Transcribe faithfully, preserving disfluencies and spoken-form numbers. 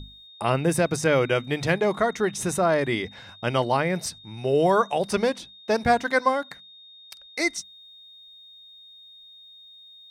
On this episode of Nintendo Cartridge Society, an alliance more ultimate than Patrick and Mark? It's